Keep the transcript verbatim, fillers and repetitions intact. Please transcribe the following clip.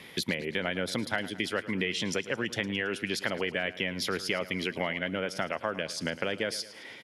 is made. And I know sometimes with these recommendations, like every ten years, we just kind of weigh back in, sort of see how things are going. And I know that's not a hard estimate, but I guess